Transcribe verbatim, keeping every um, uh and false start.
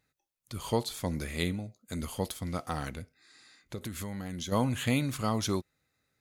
de God van de hemel en de God van de aarde, dat u voor mijn zoon geen vrouw zult